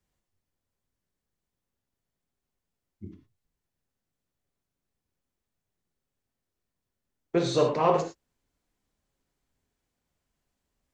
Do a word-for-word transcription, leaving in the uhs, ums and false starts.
بالظبط. هقعد